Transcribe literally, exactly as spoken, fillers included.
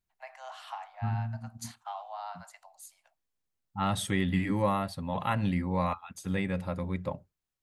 那个海啊、那个潮啊那些东西的。啊，水流啊，什么暗流啊之类的，他都会懂。